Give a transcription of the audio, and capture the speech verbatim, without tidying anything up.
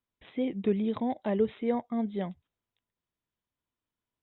C'est de l'Iran à l'océan Indien.